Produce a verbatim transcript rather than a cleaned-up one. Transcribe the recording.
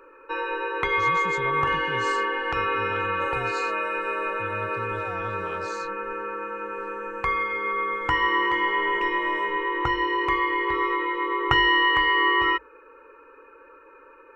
Sí, sinceramente, pues el, el vallenato es realmente uno de los géneros más